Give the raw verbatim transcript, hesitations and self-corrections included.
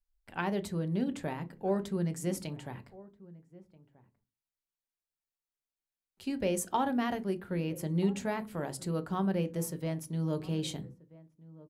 either to a new track or to an existing track. Cubase automatically creates a new track for us to accommodate this event's new location.